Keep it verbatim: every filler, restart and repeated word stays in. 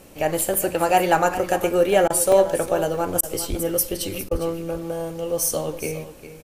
nel senso che magari la macro categoria la so, però poi la domanda speci- nello specifico non, non, non lo so che...